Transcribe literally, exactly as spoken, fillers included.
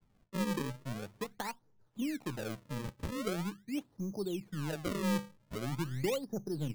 cinco setup, cinco daí tinha cinco, e cinco daí tinha daí, além de dois representantes.